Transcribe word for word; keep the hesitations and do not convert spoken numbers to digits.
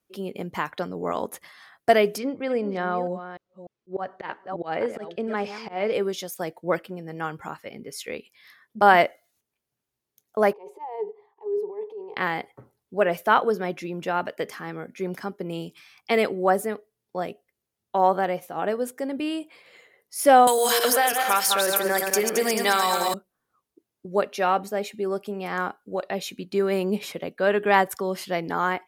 making an impact on the world. But I didn't really know what that was. Like in my head, it was just like working in the nonprofit industry. But like I said, I was working at what I thought was my dream job at the time, or dream company, and it wasn't like all that I thought it was going to be. So I was at a crossroads and like didn't really know what jobs I should be looking at, what I should be doing. Should I go to grad school? Should I not?